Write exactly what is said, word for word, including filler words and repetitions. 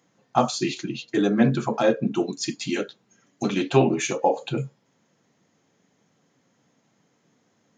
absichtlich Elemente vom Altendom zitiert und liturgische Orte